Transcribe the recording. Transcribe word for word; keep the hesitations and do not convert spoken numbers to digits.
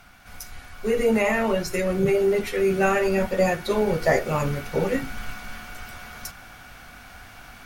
Within hours there were men literally lining up at our door, Dateline reported.